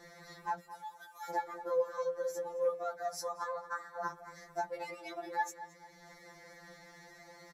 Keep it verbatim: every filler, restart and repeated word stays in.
Tapi dirinya berkasa